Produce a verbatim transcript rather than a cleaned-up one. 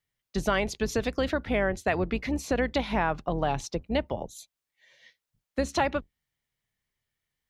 designed specifically for parents that would be considered to have elastic nipples. This type of